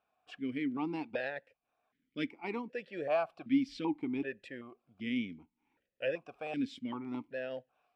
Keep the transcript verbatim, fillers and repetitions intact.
to go, hey, run that back. Like, I don't think you have to be so committed to game. I think the fan is smart enough now